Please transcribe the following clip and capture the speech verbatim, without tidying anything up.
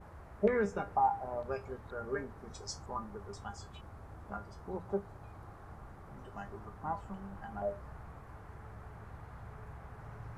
Here is the uh, record uh, link which is formed with this message. So I'll just post it into my Google Classroom, and I